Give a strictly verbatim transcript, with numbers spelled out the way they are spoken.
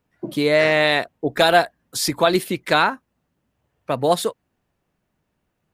que é o cara se qualificar para Boston